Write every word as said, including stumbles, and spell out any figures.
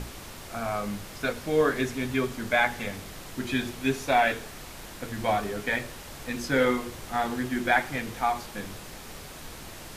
Um, step four is going to deal with your backhand, which is this side of your body, okay? And so um, we're going to do a backhand topspin.